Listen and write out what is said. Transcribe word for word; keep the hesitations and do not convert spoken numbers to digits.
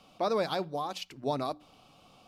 By the way, I watched One Up